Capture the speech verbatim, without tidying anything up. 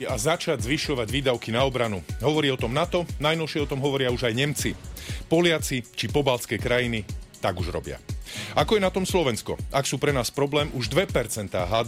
A začať zvyšovať výdavky na obranu. Hovorí o tom NATO, najnovšie o tom hovoria už aj Nemci. Poliaci či pobaltské krajiny tak už robia. Ako je na tom Slovensko? Ak sú pre nás problém už dve percentá há